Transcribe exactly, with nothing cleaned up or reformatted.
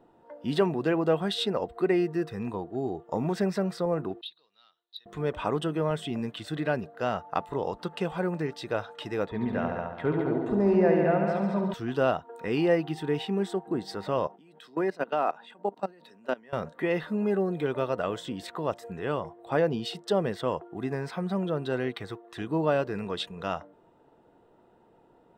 이전 모델보다 훨씬 업그레이드 된 거고 업무 생산성을 높이거나 제품에 바로 적용할 수 있는 기술이라니까 앞으로 어떻게 활용될지가 기대가 됩니다. 결국 오픈에이아이랑 삼성 둘 다 에이아이 기술에 힘을 쏟고 있어서 이 두 회사가 협업하게 된다면 꽤 흥미로운 결과가 나올 수 있을 것 같은데요. 과연 이 시점에서 우리는 삼성전자를 계속 들고 가야 되는 것인가?